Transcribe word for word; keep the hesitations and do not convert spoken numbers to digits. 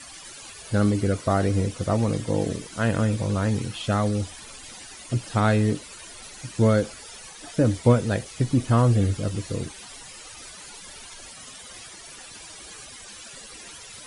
Then I'm gonna get up out of here because I want to go. I ain't, I ain't gonna lie, I need a shower. I'm tired, but I said but like fifty times in this episode.